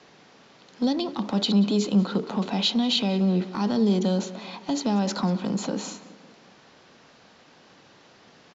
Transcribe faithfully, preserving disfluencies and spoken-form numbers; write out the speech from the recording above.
Learning opportunities include professional sharing with other leaders as well as conferences.